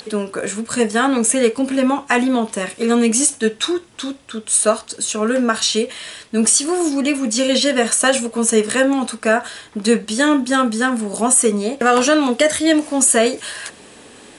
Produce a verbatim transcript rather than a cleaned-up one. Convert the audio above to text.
Donc je vous préviens, donc c'est les compléments alimentaires. Il en existe de toutes, toutes, toutes sortes sur le marché. Donc si vous, vous voulez vous diriger vers ça, je vous conseille vraiment en tout cas de bien, bien, bien vous renseigner. On va rejoindre mon quatrième conseil.